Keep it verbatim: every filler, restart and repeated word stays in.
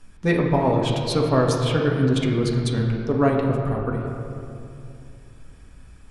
They abolished, so far as the sugar industry was concerned, the right of property.